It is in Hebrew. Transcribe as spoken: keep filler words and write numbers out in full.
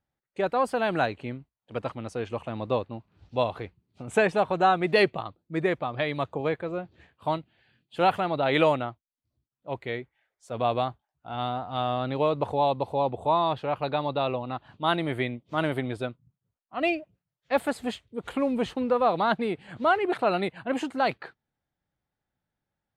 כי אתה עושה להם לייקים, שבטח מנסה לשלוח להם הודעות, נו, בוא אחי, מנסה לשלוח הודעה מדי פעם, מדי פעם, היי, מה קורה כזה, נכון? שולח להם הודעה, היא לא עונה, אוקיי, סבבה, אני רואה עוד בחורה, עוד בחורה, בחורה, שולח לה גם הודעה לא עונה, מה אני מבין, מה אני מבין מזה? אני אפס וכלום ושום דבר, מה אני, מה אני בכלל, אני, אני פשוט לייק.